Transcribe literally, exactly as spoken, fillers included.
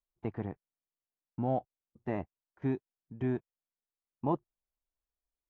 ってくる。もてくる。も